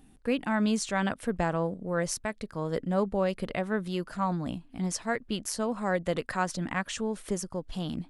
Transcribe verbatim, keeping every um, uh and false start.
Great armies drawn up for battle were a spectacle that no boy could ever view calmly, and his heart beat so hard that it caused him actual physical pain.